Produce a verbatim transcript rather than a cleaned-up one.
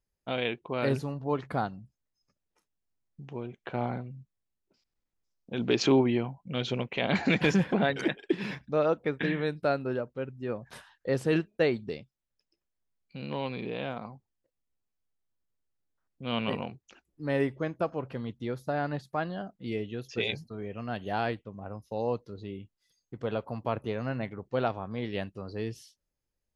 A ver, Es ¿cuál? un volcán. Volcán. El Vesubio. No es uno que hay en España. No, que estoy inventando, ya perdió. Es el Teide. No, ni idea. No, no, Eh, no. Me di cuenta porque mi tío está allá en España y ellos pues Sí. estuvieron allá y tomaron fotos y, y pues lo compartieron en el grupo de la familia. Entonces,